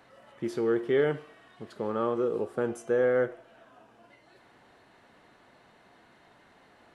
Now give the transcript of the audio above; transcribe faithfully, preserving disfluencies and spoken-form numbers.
Piece of work here. What's going on with it? Little fence there.